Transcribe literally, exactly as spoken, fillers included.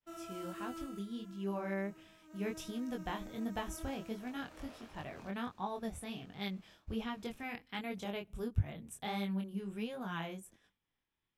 to how to lead your your team the best in the best way, because we're not cookie cutter. We're not all the same, and we have different energetic blueprints. And when you realize